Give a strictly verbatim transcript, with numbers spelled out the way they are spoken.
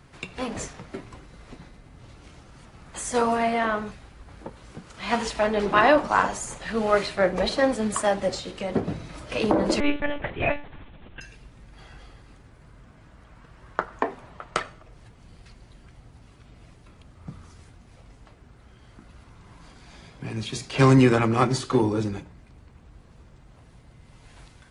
Thanks. So I, um, I had this friend in bio class who works for admissions and said that she could get you an interview for next year. Man, it's just killing you that I'm not in school, isn't it?